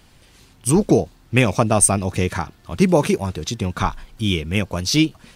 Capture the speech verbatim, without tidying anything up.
如果没有换到三 OK 卡，你没去换到这张卡也没有关系。